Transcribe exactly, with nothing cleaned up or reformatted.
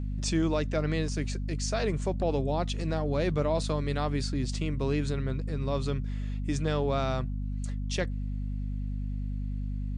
too, like that. I mean, it's ex- exciting football to watch in that way, but also, I mean, obviously his team believes in him and, and loves him. He's no uh, check